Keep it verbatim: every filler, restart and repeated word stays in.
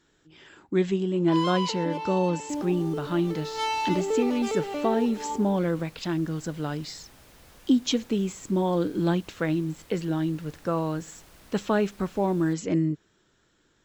revealing a lighter gauze screen behind it and a series of five smaller rectangles of light. Each of these small light frames is lined with gauze. The five performers in